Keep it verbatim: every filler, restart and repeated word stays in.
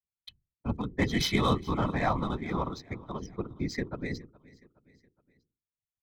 Reflecteix així la natura real de la vila respecte a la superfície terrestre.